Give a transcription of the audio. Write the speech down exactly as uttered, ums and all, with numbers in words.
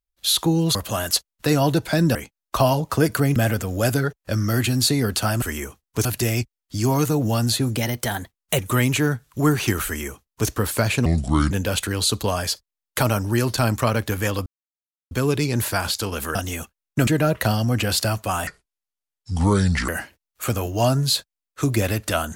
schools, or plants, they all depend on you. Call ClickGrainger. No matter the weather, emergency, or time for you. With of day, you're the ones who get it done. At Grainger, we're here for you with professional grade industrial supplies. Count on real-time product availability and fast delivery on you. Grainger dot com or just stop by. Grainger, for the ones who get it done.